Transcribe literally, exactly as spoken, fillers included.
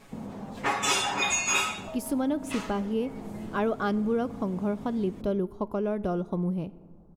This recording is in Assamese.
কিছুমানক চিপাহীয়ে আৰু আনবোৰক সংঘৰ্ষত লিপ্ত লোকসকলৰ দলসমূহে